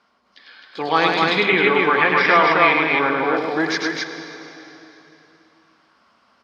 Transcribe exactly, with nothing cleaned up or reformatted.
The line continued over Henshaw Lane where an old bridge